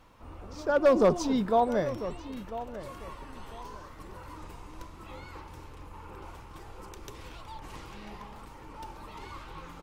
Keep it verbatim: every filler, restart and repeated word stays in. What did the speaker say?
下动手气功哎！下动手气功哎！